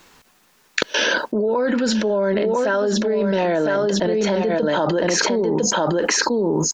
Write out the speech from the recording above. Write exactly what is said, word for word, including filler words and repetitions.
Ward was born in Ward Salisbury, Maryland, Maryland, and attended Maryland, the public and schools. Attended the public schools.